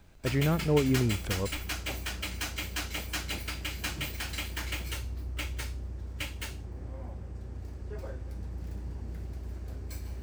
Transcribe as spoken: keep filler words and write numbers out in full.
I do not know what you mean, Philip.